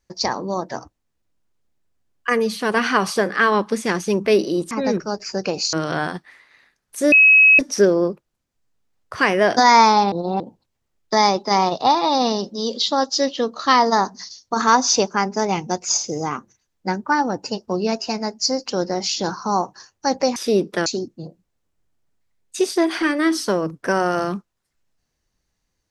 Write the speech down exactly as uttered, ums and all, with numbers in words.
角落的。啊，你说的好深奥哦，不小心被一他的歌词给呃知足快乐。对对对，哎，你说知足快乐，我好喜欢这两个词啊！难怪我听五月天的《知足》的时候会被吸引。其实他那首歌